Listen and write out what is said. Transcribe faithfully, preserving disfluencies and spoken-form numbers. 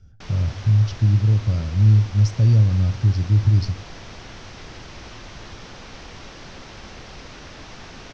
а, потому что Европа не настояла на отводе двух рейсов